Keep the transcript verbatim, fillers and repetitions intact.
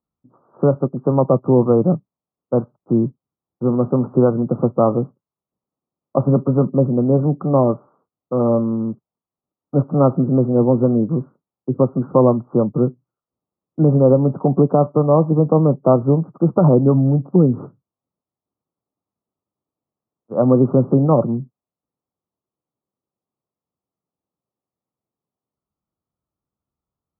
se tivesse aparecer malta à tua beira, perto de ti, por exemplo, nós somos cidades muito afastadas. Ou seja, por exemplo, imagina, mesmo que nós um, nos tornássemos, imagina, bons amigos e fôssemos falando sempre, imagina, era muito complicado para nós eventualmente estar juntos, porque está é mesmo muito longe. É uma diferença enorme.